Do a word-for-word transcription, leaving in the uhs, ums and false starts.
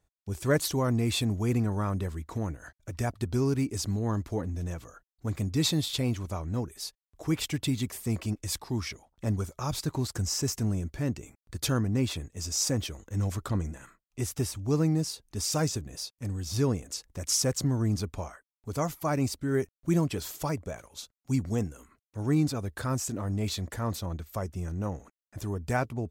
With threats to our nation waiting around every corner, adaptability is more important than ever. When conditions change without notice, quick strategic thinking is crucial. And with obstacles consistently impending, determination is essential in overcoming them. It's this willingness, decisiveness, and resilience that sets Marines apart. With our fighting spirit, we don't just fight battles, we win them. Marines are the constant our nation counts on to fight the unknown. And through adaptable